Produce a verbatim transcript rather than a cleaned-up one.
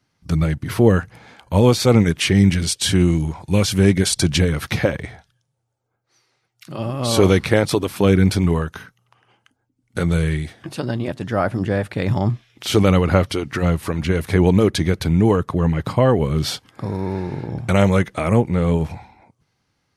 the night before, all of a sudden it changes to Las Vegas to J F K. Oh. So they canceled the flight into Newark, and they... So then you have to drive from J F K home? So then I would have to drive from J F K, well, no, to get to Newark where my car was. Oh. And I'm like, I don't know